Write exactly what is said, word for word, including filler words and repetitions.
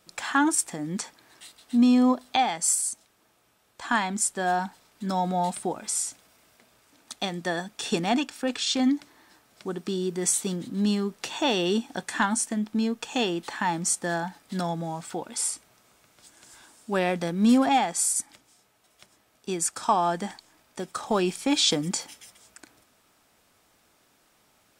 constant mu s times the normal force. And the kinetic friction would be the thing mu k, a constant mu k times the normal force, where the mu s is called the coefficient